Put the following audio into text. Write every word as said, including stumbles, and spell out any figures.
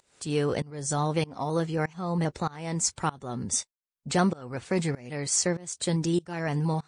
you in resolving all of your home appliance problems. Jumbo Refrigerators service Chandigarh and Mohali.